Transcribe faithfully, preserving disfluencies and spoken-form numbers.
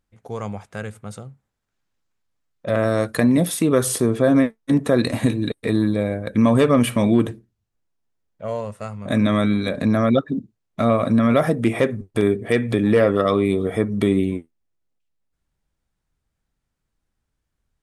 كورة محترف مثلا؟ آه كان نفسي، بس فاهم انت ال- ال- ال- الموهبة مش موجودة. اه فاهمك اه. انما ال... انما الواحد اه انما الواحد بيحب بيحب اللعب قوي، ويحب